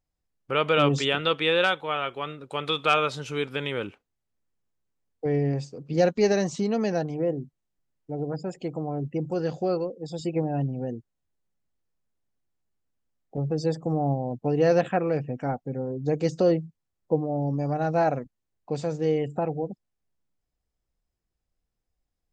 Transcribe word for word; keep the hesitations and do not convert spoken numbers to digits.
Bro, pero Pues, pillando piedra, ¿cuá- cuán- ¿cuánto tardas en subir de nivel? pues pillar piedra en sí no me da nivel. Lo que pasa es que como el tiempo de juego, eso sí que me da nivel. Entonces es como, podría dejarlo F K, pero ya que estoy, como me van a dar cosas de Star Wars,